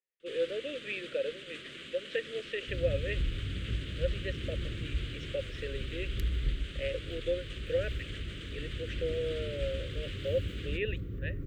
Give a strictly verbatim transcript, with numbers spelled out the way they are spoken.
Eu não duvido, cara, eu duvido. Eu não sei se você chegou a ver, antes desse papo de esse papo se eleger, é, o Donald Trump, ele postou uma, uma foto dele, né?